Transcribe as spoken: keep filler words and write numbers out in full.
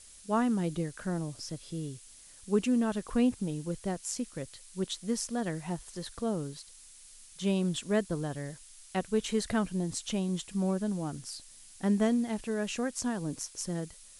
"Why, my dear colonel," said he, "would you not acquaint me with that secret which this letter hath disclosed?" James read the letter, at which his countenance changed more than once, and then, after a short silence, said.